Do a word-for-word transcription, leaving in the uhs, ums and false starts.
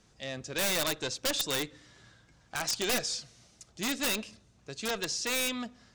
And today I'd like to especially ask you this. Do you think that you have the same